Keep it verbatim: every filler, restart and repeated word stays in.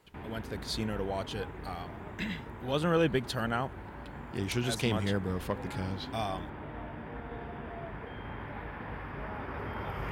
I went to the casino to watch it. Um, it wasn't really a big turnout. Yeah, you should have just came much. here, bro. Fuck the Cavs. Um,